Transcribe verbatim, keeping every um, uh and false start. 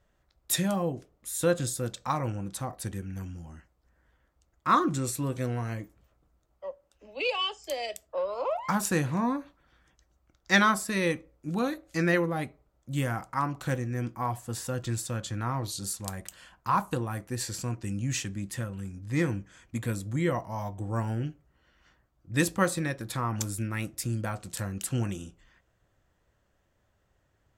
tell such and such I don't want to talk to them no more. I'm just looking like... We all said, uh? I said, huh? And I said, what? And they were like, yeah, I'm cutting them off for such and such. And I was just like, I feel like this is something you should be telling them because we are all grown. This person at the time was nineteen, about to turn twenty.